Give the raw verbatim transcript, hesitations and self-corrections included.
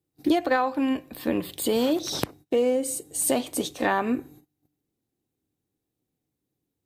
Wir brauchen fünfzig bis sechzig Gramm